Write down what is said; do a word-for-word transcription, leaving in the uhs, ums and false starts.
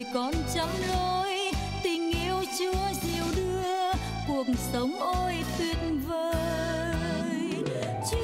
Con chăm lối tình yêu Chúa diệu đưa cuộc sống ôi tuyệt vời.